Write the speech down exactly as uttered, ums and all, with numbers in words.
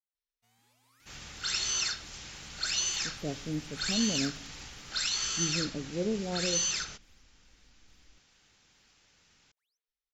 the session for ten minutes using a little water